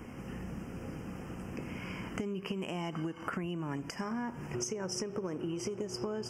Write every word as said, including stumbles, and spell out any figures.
Then you can add whipped cream on top. See how simple and easy this was?